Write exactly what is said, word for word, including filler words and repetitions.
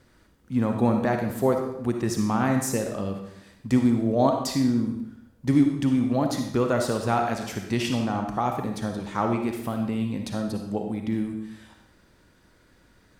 you know, going back and forth with this mindset of, do we want to do we do we want to build ourselves out as a traditional nonprofit in terms of how we get funding, in terms of what we do?